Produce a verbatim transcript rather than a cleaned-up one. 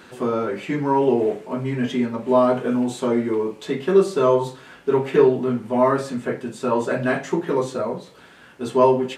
for humoral or immunity in the blood, and also your T killer cells that'll kill the virus infected cells and natural killer cells as well, which